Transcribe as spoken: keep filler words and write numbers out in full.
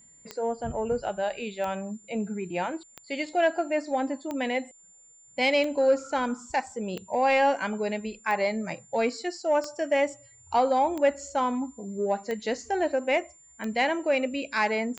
sauce and all those other Asian ingredients. So you're just going to cook this one to two minutes. Then in goes some sesame oil. I'm going to be adding my oyster sauce to this along with some water, just a little bit. And then I'm going to be adding